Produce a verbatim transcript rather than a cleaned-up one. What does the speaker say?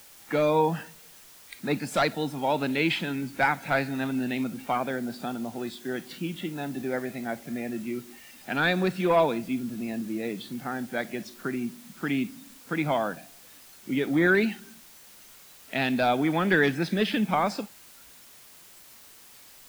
Go, make disciples of all the nations, baptizing them in the name of the Father and the Son and the Holy Spirit, teaching them to do everything I've commanded you. And I am with you always, even to the end of the age. Sometimes that gets pretty, pretty, pretty hard. We get weary, and uh, we wonder, is this mission possible?